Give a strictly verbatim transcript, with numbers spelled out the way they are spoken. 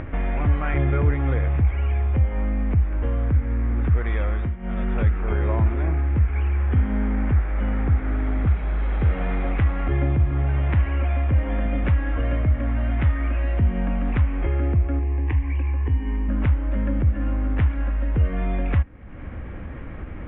One main building left. This video isn't going to take very long now.